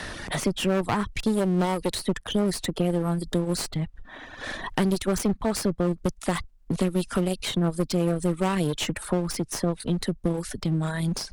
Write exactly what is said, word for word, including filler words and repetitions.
As he drove up, he and Margaret stood close together on the doorstep, and it was impossible but that the recollection of the day of the riot should force itself into both their minds.